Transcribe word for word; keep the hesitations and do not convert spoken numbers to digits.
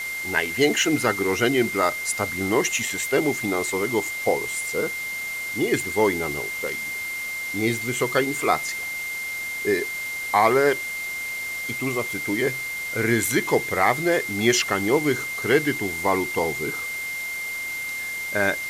największym zagrożeniem dla stabilności systemu finansowego w Polsce nie jest wojna na Ukrainie, nie jest wysoka inflacja, ale, i tu zacytuję, ryzyko prawne mieszkaniowych kredytów walutowych